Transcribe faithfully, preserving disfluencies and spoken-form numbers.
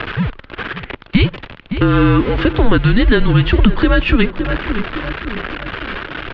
Et, et euh, en fait, on m'a donné de la nourriture de prématuré.